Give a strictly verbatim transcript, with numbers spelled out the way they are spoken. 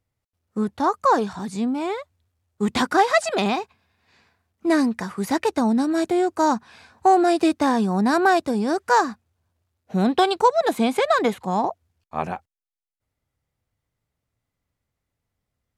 歌会はじめ？歌会はじめ？なんかふざけたお名前というか、お前出たいお名前というか、本当に古文の先生なんですか？あら。